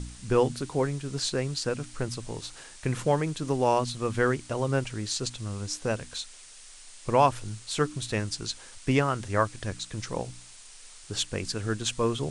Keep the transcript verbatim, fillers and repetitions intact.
built according to the same set of principles, conforming to the laws of a very elementary system of aesthetics, but often circumstances beyond the architect's control. The space at her disposal